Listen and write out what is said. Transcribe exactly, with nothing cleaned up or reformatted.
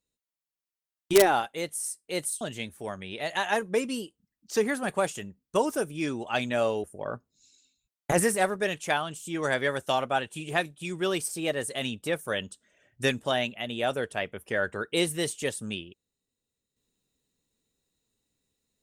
Yeah, it's it's challenging for me. And I, I maybe so here's my question. Both of you I know for. Has this ever been a challenge to you, or have you ever thought about it? Do you have do you really see it as any different than playing any other type of character? Is this just me?